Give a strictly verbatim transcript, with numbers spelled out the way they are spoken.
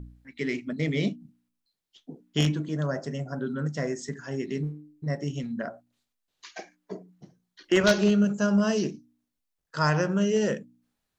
කියලා එහෙම නෙමෙයි හේතු කියන වචනයෙන් හඳුන්වන චෛතසික හය යෙදෙන්නේ නැති හින්දා. ඒ වගේම තමයි කර්මය